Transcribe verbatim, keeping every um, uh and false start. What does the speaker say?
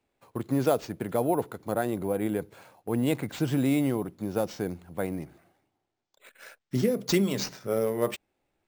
рутинизации переговоров, как мы ранее говорили, о некой, к сожалению, рутинизации войны? Я оптимист. Вообще